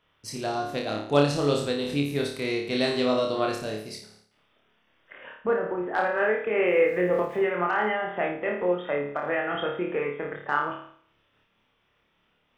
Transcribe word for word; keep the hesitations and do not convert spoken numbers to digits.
Silafega. ¿Cuáles son os beneficios que, que le han llevado a tomar esta decisión? Bueno, pois a verdade é que desde o Concello de Moraña xa hai tempo, xa hai un par de anos así que sempre estábamos